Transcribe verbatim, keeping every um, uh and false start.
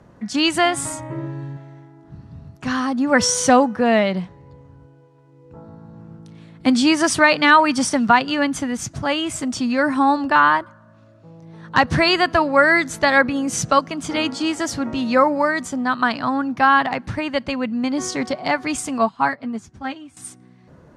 Jesus, God, you are so good. And Jesus, right now, we just invite you into this place, into your home, God. I pray that the words that are being spoken today, Jesus, would be your words and not my own, God. I pray that they would minister to every single heart in this place.